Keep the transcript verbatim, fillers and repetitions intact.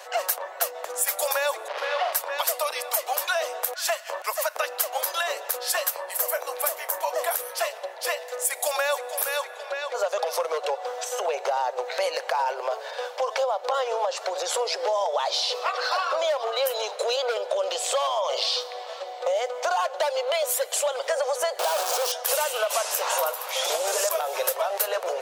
Se comeu, pastores do bungle, profetas do bungle, inferno vai pipoca, se comeu, comeu, comeu. Estás a ver conforme eu tô soegado, pele calma, porque eu apanho umas posições boas. Minha mulher me cuida em condições. É, trata-me bem sexualmente. Quer dizer, você está frustrado na parte sexual.